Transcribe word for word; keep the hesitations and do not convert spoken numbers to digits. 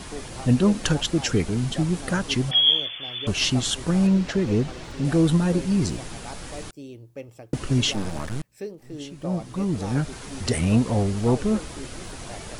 And don't touch the trigger until you've got your but she's spring triggered and goes mighty easy. The place you want her, if she don't go there, dang old roper.